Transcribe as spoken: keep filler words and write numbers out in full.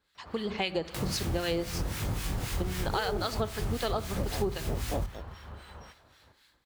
كل حاجة تخص الجواز، من أ من أصغر فتفوتة لأكبر فتفوتة.